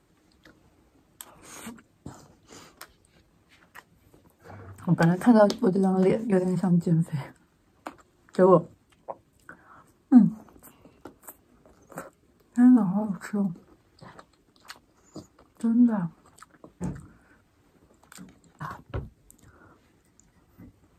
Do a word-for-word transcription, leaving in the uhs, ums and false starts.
我本来看到我这张脸有点想减肥，结果，嗯，真的好好吃哦，真的。